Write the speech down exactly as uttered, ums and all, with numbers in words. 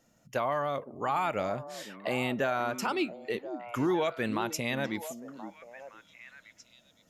Dara Rada. And uh, Tommy grew up in Montana before.